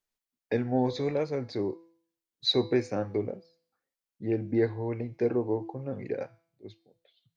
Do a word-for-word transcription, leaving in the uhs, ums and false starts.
El mozo las alzó sopesándolas, y el viejo le interrogó con la mirada. Dos puntos.